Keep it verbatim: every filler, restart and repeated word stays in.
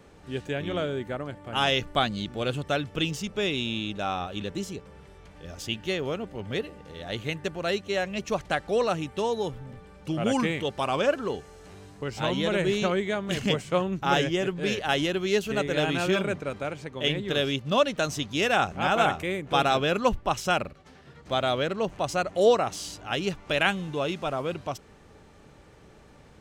Y este año y, la dedicaron a España. A España, y por eso está el Príncipe y la y Leticia. Así que, bueno, pues mire, hay gente por ahí que han hecho hasta colas y todo, tumulto para, para verlo. Pues hombre, vi, oígame, pues hombre. Ayer vi, ayer vi eso en la televisión. De retratarse con Entrevist, ellos. No, ni tan siquiera, ah, nada. ¿Para qué? Para verlos pasar, para verlos pasar horas ahí esperando ahí para ver pasar.